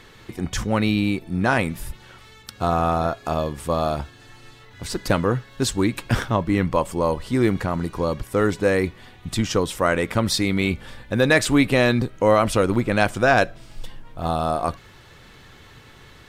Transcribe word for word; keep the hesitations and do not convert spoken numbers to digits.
and twenty-ninth uh, of, uh, of September, this week. I'll be in Buffalo, Helium Comedy Club, Thursday, and two shows Friday. Come see me. And the next weekend, or I'm sorry, the weekend after that, uh,